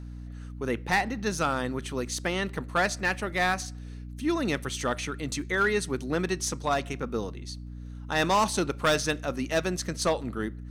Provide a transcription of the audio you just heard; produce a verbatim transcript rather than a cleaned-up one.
with a patented design which will expand compressed natural gas fueling infrastructure into areas with limited supply capabilities. I am also the president of the Evans Consultant Group,